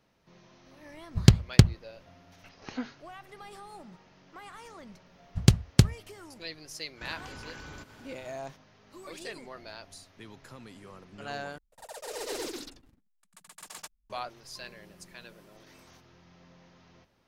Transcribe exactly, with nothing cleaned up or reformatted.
Where am I? I might do that. What happened to my home? My island? Riku! It's not even the same map, is it? Yeah. Who I wish they had more maps. They will come at you out of nowhere. Spot in the center, and it's kind of annoying.